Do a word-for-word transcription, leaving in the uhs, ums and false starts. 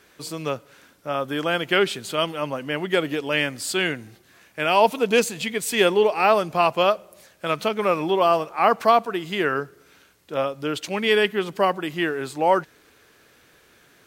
It's in the uh, the Atlantic Ocean. So I'm, I'm like, man, we got to get land soon. And off in the distance, you can see a little island pop up. And I'm talking about a little island. Our property here, uh, there's twenty-eight acres of property here, is large.